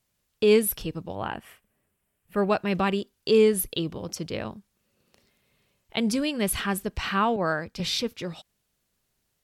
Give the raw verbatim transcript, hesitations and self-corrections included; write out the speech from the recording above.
is capable of, for what my body is able to do. And doing this has the power to shift your